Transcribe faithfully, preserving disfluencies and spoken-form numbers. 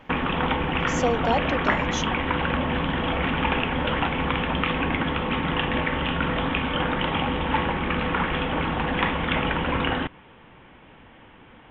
солдат удачи